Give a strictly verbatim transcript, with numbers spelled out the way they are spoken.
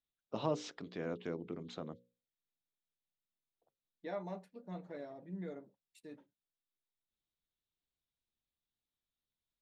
Daha az sıkıntı yaratıyor bu durum sana. Ya mantıklı kanka ya. Bilmiyorum. İşte